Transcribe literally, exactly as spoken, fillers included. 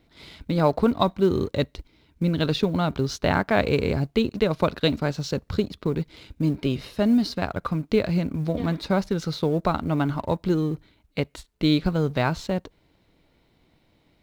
Men jeg har jo kun oplevet, at mine relationer er blevet stærkere af, at jeg har delt det, og folk rent faktisk har sat pris på det. Men det er fandme svært at komme derhen, hvor ja. man tør stille sig sårbar, når man har oplevet, at det ikke har været værdsat.